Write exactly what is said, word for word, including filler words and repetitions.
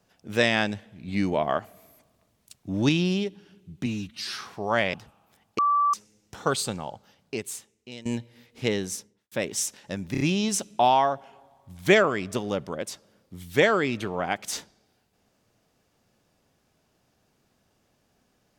than you are. We betrayed. It's personal. It's in his face. And these are very deliberate, very direct,